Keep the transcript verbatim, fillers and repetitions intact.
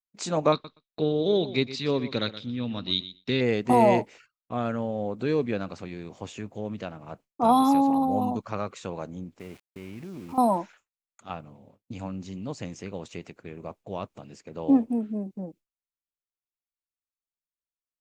ちの学校を月曜日から金曜まで行って、で、あの、土曜日はなんかそういう補習校みたいなのがあったんですよ。その文部科学省が認定している、あの、日本人の先生が教えてくれる学校はあったんですけうん、ど、うん、うん、うん。